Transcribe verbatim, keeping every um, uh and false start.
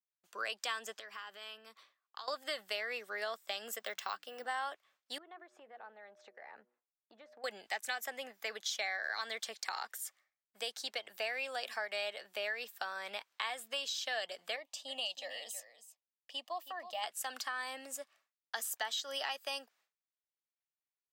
breakdowns that they're having, all of the very real things that they're talking about, you would never see that on their Instagram. You just wouldn't. That's not something that they would share on their TikToks. They keep it very lighthearted, very fun, as they should. They're teenagers. teenagers. People forget sometimes, especially I think